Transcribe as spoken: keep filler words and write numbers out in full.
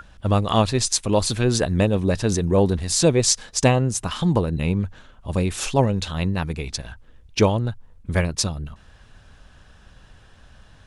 Among artists, philosophers, and men of letters enrolled in his service stands the humbler name of a Florentine navigator, John Verrazzano.